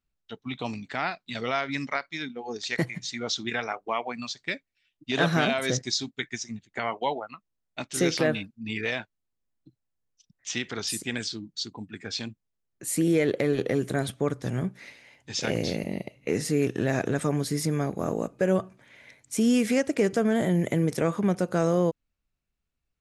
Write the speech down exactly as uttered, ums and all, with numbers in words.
República Dominicana, y hablaba bien rápido y luego decía que se iba a subir a la guagua y no sé qué. Y es la Ajá, primera vez sí. que supe qué significaba guagua, ¿no? Antes de Sí, eso claro. ni, ni idea. Sí, pero sí tiene su, su complicación. Sí, el, el, el transporte, ¿no? Exacto. Eh, eh, sí, la, la famosísima guagua. Pero sí, fíjate que yo también en, en mi trabajo me ha tocado